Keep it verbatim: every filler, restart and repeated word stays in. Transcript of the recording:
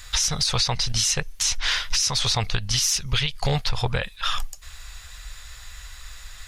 soixante-dix-sept cent soixante-dix Brie-Comte-Robert.